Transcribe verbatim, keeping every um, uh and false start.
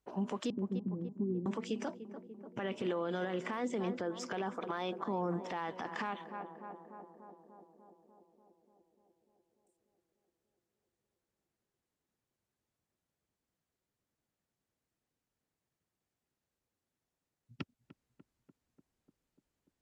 un poquito, un poquito, para que el lobo no lo alcance mientras busca la forma de contraatacar.